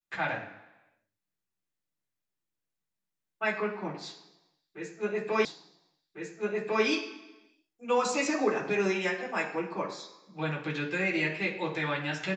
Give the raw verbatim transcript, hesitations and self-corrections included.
Karen. Michael Kors. Estoy, estoy, no estoy segura, pero diría que Michael Kors. Bueno, pues yo te diría que o te bañas que